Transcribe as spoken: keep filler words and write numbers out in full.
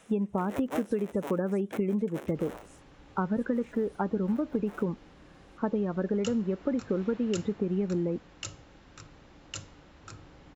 என் பாட்டிக்கு பிடித்த புடவை கிழிந்து விட்டது. அவர்களுக்கு அது ரொம்ப பிடிக்கும். அதை அவர்களிடம் எப்படி சொல்வது என்று தெரியவில்லை.